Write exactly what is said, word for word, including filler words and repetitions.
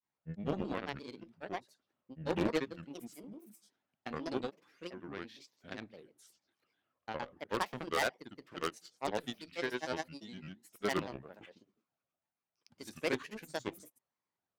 None of them instance, and no prearranged templates. Uh, apart from that, it provides all features that need standard version. Descriptions of